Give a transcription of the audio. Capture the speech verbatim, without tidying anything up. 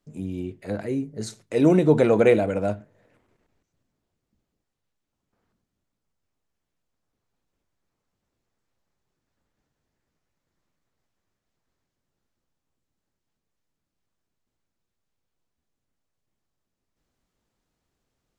Y eh, ahí es el único que logré, la verdad.